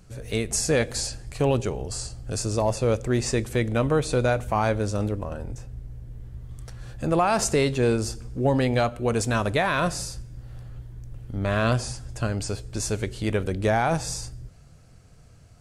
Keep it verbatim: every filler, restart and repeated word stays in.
eight six kilojoules. This is also a three sig fig number, so that five is underlined. And the last stage is warming up what is now the gas. Mass times the specific heat of the gas